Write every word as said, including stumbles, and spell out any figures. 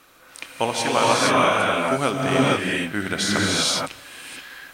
Olla sillä lailla, puheltiin yhdessä